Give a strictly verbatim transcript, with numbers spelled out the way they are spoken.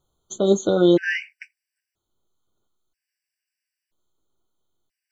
So sorry.